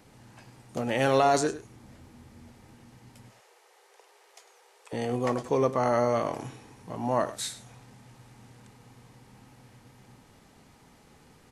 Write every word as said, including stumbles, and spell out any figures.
I'm going to analyze it. And we're going to pull up our, um, our marks.